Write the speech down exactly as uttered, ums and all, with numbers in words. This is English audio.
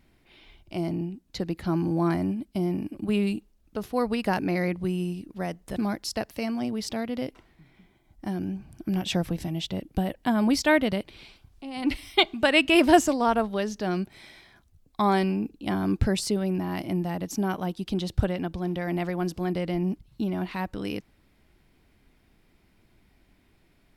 and to become one. And we, before we got married, we read the Smart Step Family. We started it. Um, I'm not sure if we finished it, but um, we started it. And but it gave us a lot of wisdom on um, pursuing that, and that it's not like you can just put it in a blender and everyone's blended and, you know, happily.